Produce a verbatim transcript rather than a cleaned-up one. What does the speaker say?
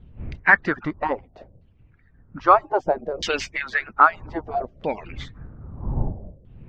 Activity eight. Join the sentences using ing verb forms.